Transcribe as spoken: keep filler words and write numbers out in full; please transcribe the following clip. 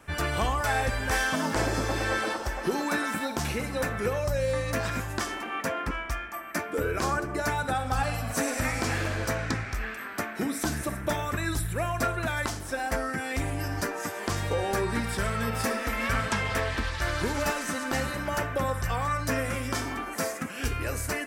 All right now, who is the King of Glory? The Lord God Almighty, who sits upon his throne of light and reigns for eternity, who has a name above all names. Yes,